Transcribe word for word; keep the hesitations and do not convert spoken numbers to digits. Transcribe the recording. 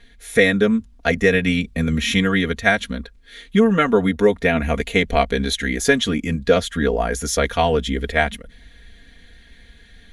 fandom, identity, and the machinery of attachment. You'll remember we broke down how the K-pop industry essentially industrialized the psychology of attachment.